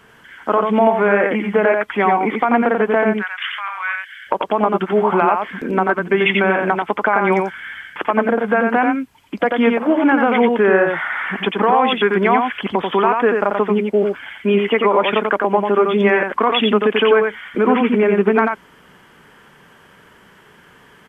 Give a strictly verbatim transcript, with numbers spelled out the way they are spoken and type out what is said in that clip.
Rozmowy i z dyrekcją, i z panem prezydentem trwały od ponad dwóch lat. Nawet byliśmy na spotkaniu z panem prezydentem i takie główne zarzuty, czy prośby, wnioski, postulaty pracowników Miejskiego Ośrodka Pomocy Rodzinie w Krośnie dotyczyły różnic między wynagrodzeniem